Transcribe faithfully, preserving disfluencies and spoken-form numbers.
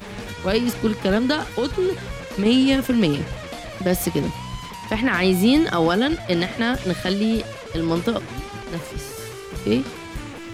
كويس. كل الكلام ده قطن مية في المية بس كده. فاحنا عايزين اولا ان احنا نخلي المنطقة تنفس. اوكي